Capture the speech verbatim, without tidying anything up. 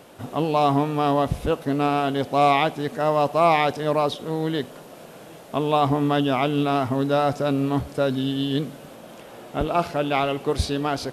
اللهم وفقنا لطاعتك وطاعة رسولك. اللهم اجعلنا هداة مهتدين. الأخ اللي على الكرسي ماسك